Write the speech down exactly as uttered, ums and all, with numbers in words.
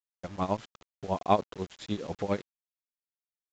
the mouse were out to see a boy